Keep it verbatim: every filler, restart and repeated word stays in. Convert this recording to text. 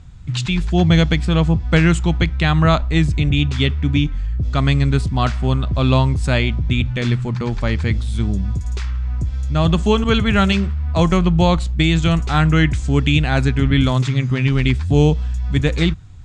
sixty-four megapixel of a periscopic camera is indeed yet to be coming in the smartphone alongside the telephoto five X zoom. Now the phone will be running out of the box based on Android fourteen, as it will be launching in twenty twenty-four with the L